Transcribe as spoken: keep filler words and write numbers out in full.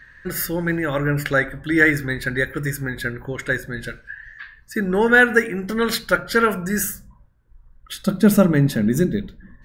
So many organs like plia is mentioned, yakriti is mentioned, costa is mentioned. See, nowhere the internal structure of these structures are mentioned, isn't it?